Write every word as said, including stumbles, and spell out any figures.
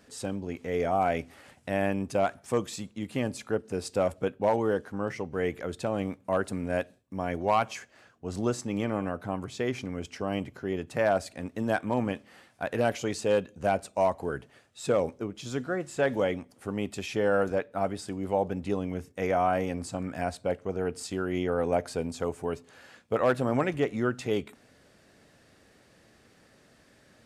Assembly A I. And uh, folks, you, you can't script this stuff, but while we were at commercial break, I was telling Artem that my watch was listening in on our conversation and was trying to create a task, and in that moment, uh, it actually said, "That's awkward." So, which is a great segue for me to share that obviously we've all been dealing with A I in some aspect, whether it's Siri or Alexa and so forth. But Artem, I want to get your take